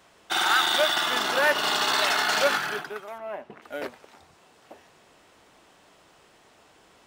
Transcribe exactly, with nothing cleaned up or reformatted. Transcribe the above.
Luchtfiltret. Luchtfiltret.